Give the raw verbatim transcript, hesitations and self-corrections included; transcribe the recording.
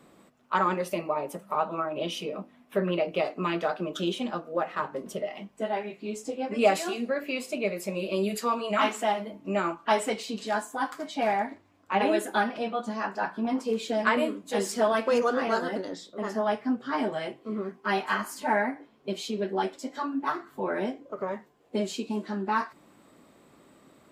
I don't understand why it's a problem or an issue for me to get my documentation of what happened today. Did I refuse to give it yes, to you? Yes, you refused to give it to me, and you told me no. I said no. I said she just left the chair. I, I was unable to have documentation I didn't just, until I wait, compile let me, let me it. Finish. Okay. Until I compile it, mm-hmm. I asked her if she would like to come back for it. Okay. Then she can come back.